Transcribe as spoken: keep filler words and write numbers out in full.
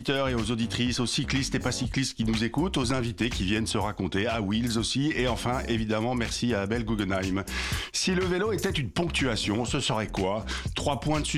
Et aux auditrices, aux cyclistes et pas cyclistes qui nous écoutent, aux invités qui viennent se raconter, à Wheels aussi, et enfin, évidemment, merci à Abel Guggenheim. Si le vélo était une ponctuation, ce serait quoi ? Trois points dessus